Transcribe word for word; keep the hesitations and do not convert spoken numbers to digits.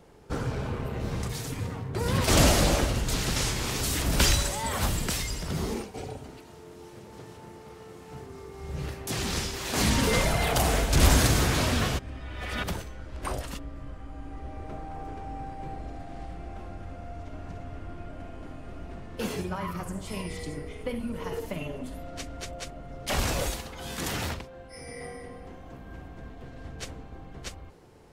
If life hasn't changed you, then you have failed.